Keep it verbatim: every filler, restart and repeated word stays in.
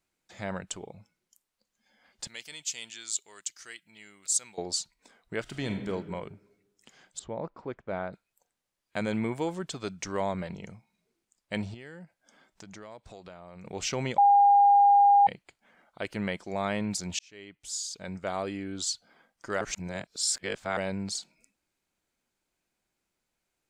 hammer tool. To make any changes or to create new symbols, we have to be in build mode. So I'll click that and then move over to the draw menu. And here, the draw pull down will show me all I can make. I can make lines and shapes and values, graph, skip, friends.